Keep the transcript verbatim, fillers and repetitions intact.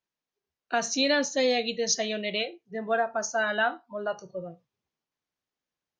Hasieran zaila egiten zaion ere, denbora pasa ahala moldatuko da.